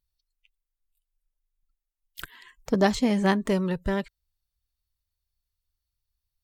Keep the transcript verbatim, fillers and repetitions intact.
תודה שהאזנתם לפרק